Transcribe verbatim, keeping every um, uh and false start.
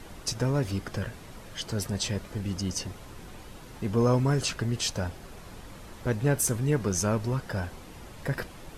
Ті дала Виктор, что означает победитель. И была у мальчика мечта подняться в небо за облака, как